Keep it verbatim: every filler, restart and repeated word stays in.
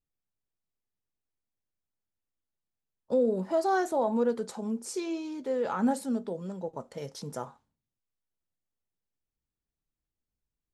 어, 회사에서 아무래도 정치를 안 할 수는 또 없는 것 같아, 진짜.